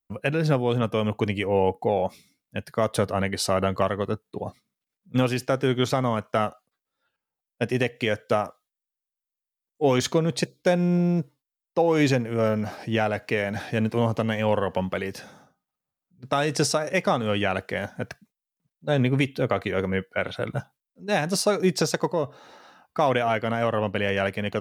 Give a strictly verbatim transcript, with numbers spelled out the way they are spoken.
edellisenä vuosina toiminut kuitenkin ok, että katsojat ainakin saadaan karkotettua. No siis täytyy kyllä sanoa, että, että itsekin, että olisiko nyt sitten toisen yön jälkeen, ja nyt unohtan ne Euroopan pelit, tai itse asiassa ekan yön jälkeen, että näin niin kuin vittu ekakin yö meni perseelle. Eihän tässä itse asiassa koko kauden aikana Euroopan pelien jälkeen, niin